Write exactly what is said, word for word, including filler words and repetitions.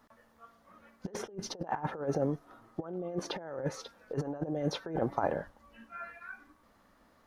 This leads to the aphorism, "One man's terrorist is another man's freedom fighter."